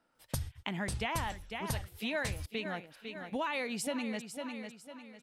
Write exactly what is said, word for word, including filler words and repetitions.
And her dad, her dad was like furious, furious being like, being like, why are you sending this? Sending this? Sending this?